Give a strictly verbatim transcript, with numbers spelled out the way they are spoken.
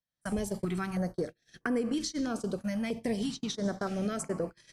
саме захворювання на кір. А найбільший наслідок, найтрагічніший, напевно, наслідок